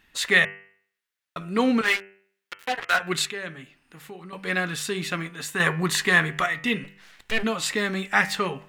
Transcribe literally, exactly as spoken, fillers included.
scare me. Um, normally, that would scare me. The thought of not being able to see something that's there would scare me, but it didn't. It did not scare me at all.